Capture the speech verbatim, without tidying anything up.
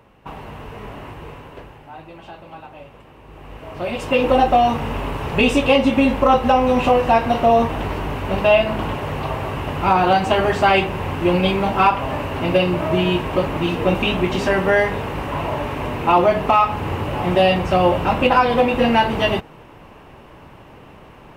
Para di masyadong malaki. So, i-explain ko na to. Basic N G build prod lang yung shortcut na to. And then, uh, run server side, yung name ng app. And then, the, the config, which is server. Uh, webpack. And then, so, ang pinakagagamitin natin dyan